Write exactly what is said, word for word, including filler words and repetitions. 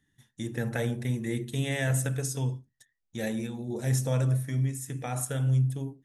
e tentar entender quem é essa pessoa. E aí o- a história do filme se passa muito.